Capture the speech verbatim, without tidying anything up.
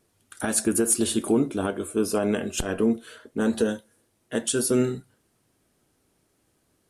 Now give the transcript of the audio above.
Als gesetzliche Grundlage für seine Entscheidung nannte Acheson